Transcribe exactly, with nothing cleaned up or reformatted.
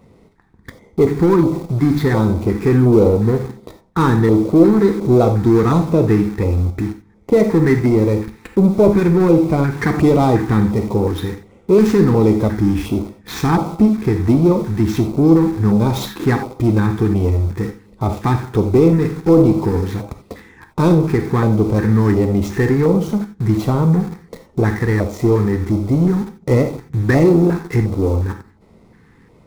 E poi dice anche che l'uomo ha nel cuore la durata dei tempi, che è come dire, un po' per volta capirai tante cose, e se non le capisci, sappi che Dio di sicuro non ha schiappinato niente, ha fatto bene ogni cosa. Anche quando per noi è misteriosa, diciamo, la creazione di Dio è bella e buona.